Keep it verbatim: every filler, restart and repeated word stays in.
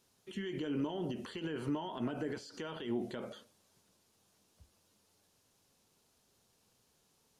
Il effectue également des prélèvements à Madagascar et au Cap.